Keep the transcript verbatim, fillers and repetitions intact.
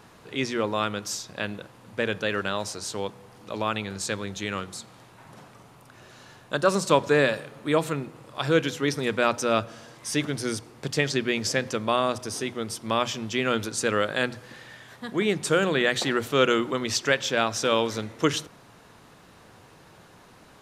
easier alignments, and better data analysis, or aligning and assembling genomes. And it doesn't stop there. We often, I heard just recently about uh, sequences potentially being sent to Mars to sequence Martian genomes, et cetera. And we internally actually refer to when we stretch ourselves and push